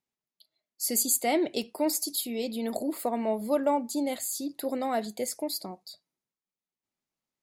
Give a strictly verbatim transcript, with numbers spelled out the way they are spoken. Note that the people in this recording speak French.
Ce système est constitué d'une roue formant volant d'inertie tournant à vitesse constante.